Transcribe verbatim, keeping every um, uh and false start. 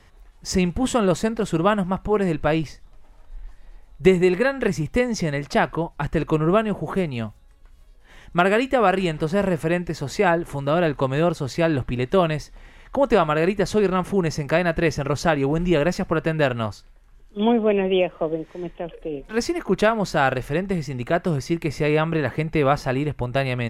se impuso en los centros urbanos más pobres del país, desde el Gran Resistencia en el Chaco hasta el conurbano jujeño. Margarita Barrientos es referente social, fundadora del comedor social Los Piletones. ¿Cómo te va, Margarita? Soy Hernán Funes en Cadena tres en Rosario. Buen día, gracias por atendernos. Muy buenos días, joven. ¿Cómo está usted? Recién escuchábamos a referentes de sindicatos decir que si hay hambre la gente va a salir espontáneamente.